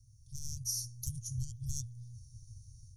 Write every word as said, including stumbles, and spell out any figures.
Thanks. Do what you want, man.